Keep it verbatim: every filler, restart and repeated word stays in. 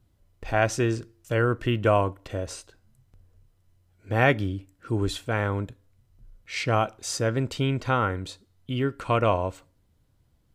passes therapy dog test. Maggie, who was found shot seventeen times, ear cut off,